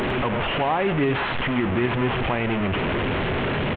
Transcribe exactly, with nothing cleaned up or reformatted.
Apply this to your business planning and